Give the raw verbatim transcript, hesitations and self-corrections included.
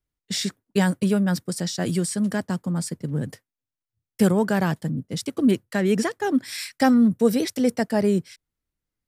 Și eu mi-am spus așa, eu sunt gata acum să te văd. Te rog, arată-mi-te. Știi cum e? Exact ca, ca în poveștile astea care